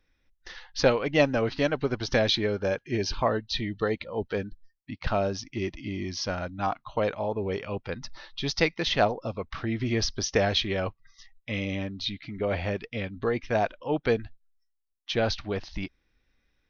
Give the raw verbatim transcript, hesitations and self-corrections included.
So again, though, if you end up with a pistachio that is hard to break open because it is uh, not quite all the way opened, just take the shell of a previous pistachio and you can go ahead and break that open just with the